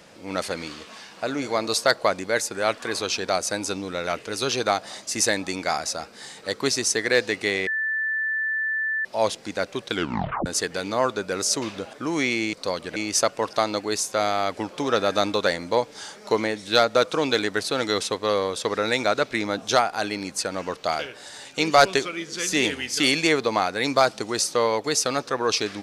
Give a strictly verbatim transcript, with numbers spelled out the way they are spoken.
una famiglia. A lui quando sta qua, diverso da altre società, senza nulla dalle altre società, si sente in casa. E questo è il segreto che ospita tutte le sia del nord e del sud. Lui sta portando questa cultura da tanto tempo, come già d'altronde le persone che ho sopra, sopraelencate prima già all'inizio hanno portato. Infatti, sì, sì, il lievito madre, infatti questo, questa è un'altra procedura.